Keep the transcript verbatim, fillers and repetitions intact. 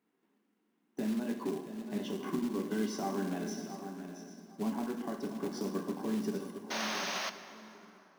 Then let it cool, and it shall prove a very sovereign medicine. one hundred parts of quicksilver according to the